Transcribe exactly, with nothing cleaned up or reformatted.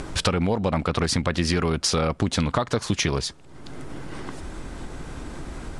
вторым Орбаном, который симпатизирует Путину. Как так случилось?